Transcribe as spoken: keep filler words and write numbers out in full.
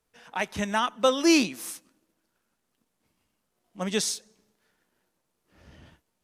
I cannot believe. Let me just